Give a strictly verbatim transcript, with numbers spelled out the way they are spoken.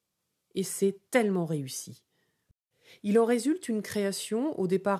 Et c'est tellement réussi. Il en résulte une création au départ